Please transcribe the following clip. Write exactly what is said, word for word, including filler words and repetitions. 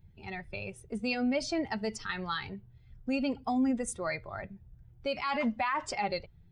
interface is the omission of the timeline, leaving only the storyboard. They've added batch editing,